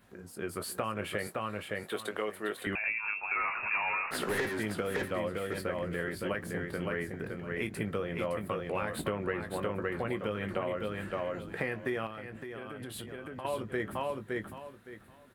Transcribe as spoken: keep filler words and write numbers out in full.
is, is astonishing. Astonishing. Just to go through a few. fifteen billion dollars for secondaries. Lexington raised eighteen billion dollars. Blackstone raised twenty billion dollars. Pantheon. All the big, all the big.